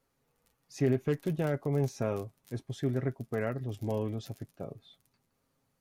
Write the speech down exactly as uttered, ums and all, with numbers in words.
Si el efecto ya ha comenzado, es posible recuperar los módulos afectados.